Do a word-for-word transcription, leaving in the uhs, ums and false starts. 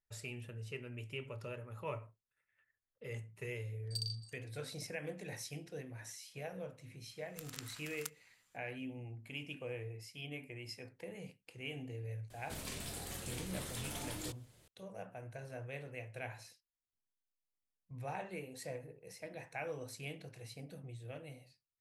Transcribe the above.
Simpson diciendo en mis tiempos todo era mejor. Este, pero yo sinceramente la siento demasiado artificial. Inclusive hay un crítico de cine que dice, ¿ustedes creen de verdad que una película con toda pantalla verde atrás vale? O sea, se han gastado doscientos trescientos millones